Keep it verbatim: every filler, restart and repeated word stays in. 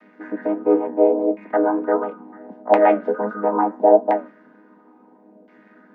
different days along the way. I like to consider myself as